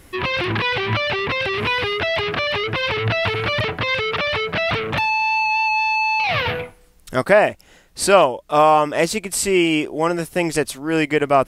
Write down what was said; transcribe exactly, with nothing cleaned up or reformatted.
Okay, so um, as you can see, one of the things that's really good about